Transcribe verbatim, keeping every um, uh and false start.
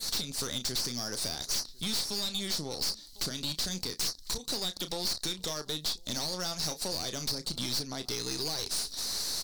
Looking for interesting artifacts, useful unusuals, trendy trinkets, cool collectibles, good garbage, and all-around helpful items I could use in my daily life.